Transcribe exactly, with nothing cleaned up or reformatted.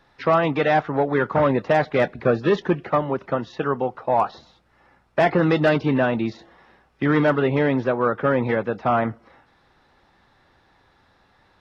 try and get after what we are calling the tax gap, because this could come with considerable costs. Back in the mid nineteen nineties, if you remember the hearings that were occurring here at the time,